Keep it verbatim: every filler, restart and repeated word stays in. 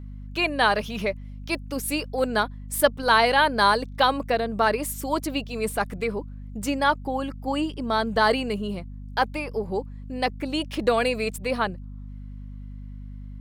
ਘਿਣ ਆ ਰਹੀ ਹੈ ਕੀ ਤੁਸੀਂ ਉਨ੍ਹਾਂ ਸਪਲਾਇਰਾਂ ਨਾਲ ਕੰਮ ਕਰਨ ਬਾਰੇ ਸੋਚ ਵੀ ਕਿਵੇਂ ਸਕਦੇ ਹੋ ਜਿੰਨਾਂ ਕੋਲ ਕੋਈ ਇਮਾਨਦਾਰੀ ਨਹੀਂ ਹੈ ਅਤੇ ਉਹ ਨਕਲੀ ਖਿਡੌਣੇ ਵੇਚਦੇ ਹਨ।